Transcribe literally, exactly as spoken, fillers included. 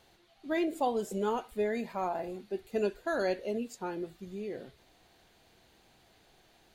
Rainfall is not very high but can occur at any time of the year.